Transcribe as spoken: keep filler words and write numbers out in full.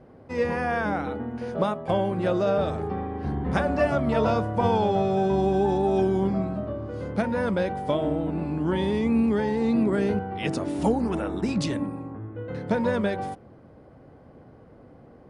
Yeah, my Ponula Pandemula phone. Pandemic phone. Ring, ring, ring. It's a phone with a legion. Pandemic